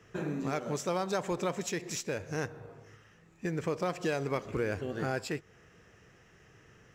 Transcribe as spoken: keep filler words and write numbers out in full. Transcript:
Bak Mustafa amca fotoğrafı çekti işte. Heh. Şimdi fotoğraf geldi bak buraya. Ha, çek.